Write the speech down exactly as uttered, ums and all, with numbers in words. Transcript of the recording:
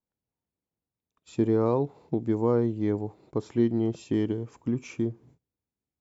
сериал убивая еву последняя серия включи